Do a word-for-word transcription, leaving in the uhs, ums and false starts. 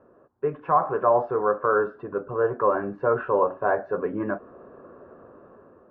Big chocolate also refers to the political and social effects of a unified